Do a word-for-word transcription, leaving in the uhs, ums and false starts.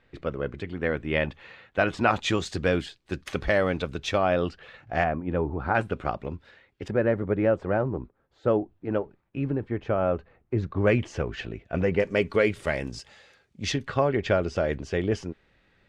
by the way, particularly there at the end, that it's not just about the, the parent of the child, um, you know, who has the problem. It's about everybody else around them. So, you know, even if your child is great socially and they get make great friends, you should call your child aside and say, listen,